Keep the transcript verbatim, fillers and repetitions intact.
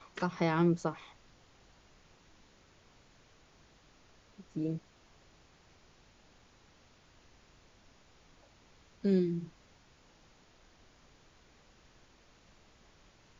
صح يا عم صح. دي. امم